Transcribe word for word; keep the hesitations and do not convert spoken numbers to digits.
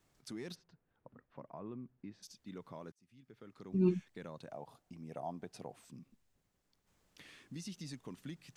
Zuerst, aber vor allem ist die lokale Zivilbevölkerung mhm. gerade auch im Iran betroffen. Wie sich dieser Konflikt